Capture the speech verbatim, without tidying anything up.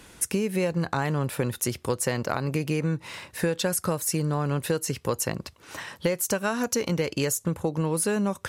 werden einundfünfzig Prozent angegeben, für Trzaskowski neunundvierzig Prozent. Letzterer hatte in der ersten Prognose noch